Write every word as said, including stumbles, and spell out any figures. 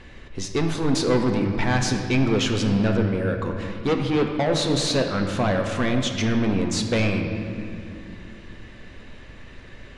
His influence over the impassive English was another miracle, yet he had also set on fire France, Germany, and Spain.